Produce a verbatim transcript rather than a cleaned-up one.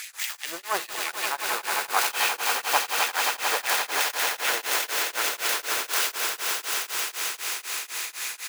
And the noise didn't really matter that much.